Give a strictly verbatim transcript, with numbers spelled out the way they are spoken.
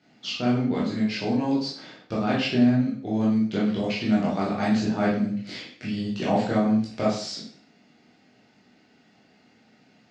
Beschreibung, also in den Shownotes bereitstellen und ähm, dort stehen dann auch alle Einzelheiten, wie die Aufgaben, was